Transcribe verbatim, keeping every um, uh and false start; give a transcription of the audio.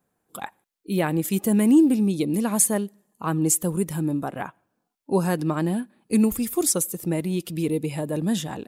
يعني في ثمانين بالمية من العسل عم نستوردها من برا، وهذا معناه إنه في فرصة استثمارية كبيرة بهذا المجال.